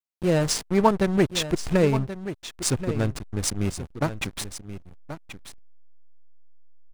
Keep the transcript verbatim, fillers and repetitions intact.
Yes, we want them rich yes, but plain, supplemented Miss Amelia. Back troops.